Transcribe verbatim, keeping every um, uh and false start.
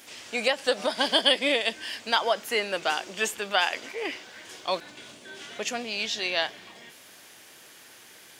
You get the bag, not what's in the bag, just the bag. Oh, which one do you usually get?